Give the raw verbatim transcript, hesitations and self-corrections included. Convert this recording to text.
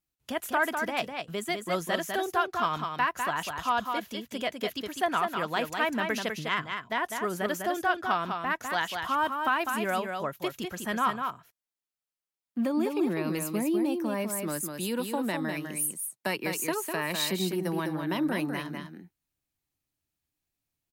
Get started, Get started today. today. Visit, Visit rosettastone.com backslash pod fifty to get fifty percent off your lifetime membership now. now. That's, That's rosettastone.com backslash pod fifty for fifty percent off. The living room is where you make life's most beautiful memories, but your sofa shouldn't be the one remembering them.